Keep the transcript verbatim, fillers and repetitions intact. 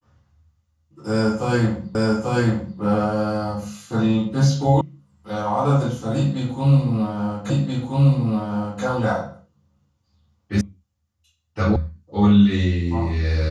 آه طيب آه طيب آه في البيسبول، آه عدد الفريق بيكون آه بيكون آه كام لاعب؟ طب قول لي. اه